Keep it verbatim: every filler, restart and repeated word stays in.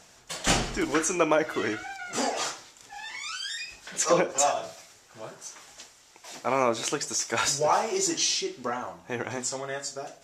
Dude, what's in the microwave? It's oh, God. What? I don't know, it just looks disgusting. Why is it shit brown? Hey, right? Can someone answer that?